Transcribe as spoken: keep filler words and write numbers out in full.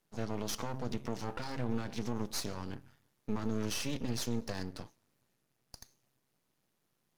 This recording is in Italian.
aveva lo scopo di provocare una rivoluzione, ma non riuscì nel suo intento.